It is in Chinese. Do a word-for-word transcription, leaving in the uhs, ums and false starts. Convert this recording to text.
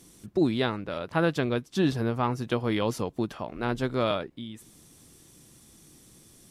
不一样的，它的整个制成的方式就会有所不同。那这个以